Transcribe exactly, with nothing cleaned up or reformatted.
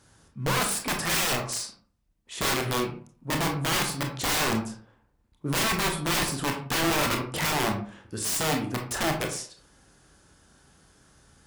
Musketeers, shouted he. We want voices of a giant. With all those voices will blow out the cannon, the sea, the tempest.